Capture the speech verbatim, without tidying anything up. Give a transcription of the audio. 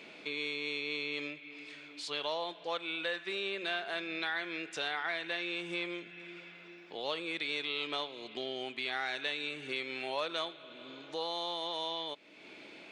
صراط الذين أنعمت عليهم غير المغضوب عليهم ولا الضالين.